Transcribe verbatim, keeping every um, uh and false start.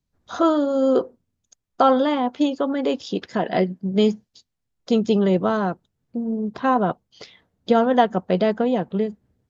คือตอนแรกพี่ก็ไม่ได้คิดค่ะไอ้ในจริงๆเลยว่าอืมถ้าแบบย้อนเวลากลับไปได้ก็อยากเลือก